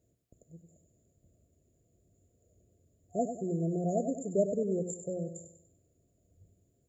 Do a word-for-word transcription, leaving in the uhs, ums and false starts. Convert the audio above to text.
Афина, мы рады тебя приветствовать.